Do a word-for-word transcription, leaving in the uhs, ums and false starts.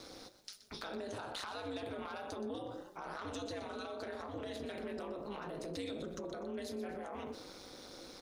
कल में था अठारह मिनट में मारा था वो, और हम जो थे मतलब करें हम उन्नीस मिनट में दौड़ मारे थे, ठीक है। तो टोटल उन्नीस मिनट में हम